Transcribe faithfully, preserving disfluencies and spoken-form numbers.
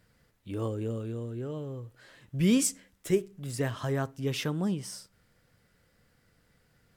Yo yo yo yo. Biz tek düze hayat yaşamayız.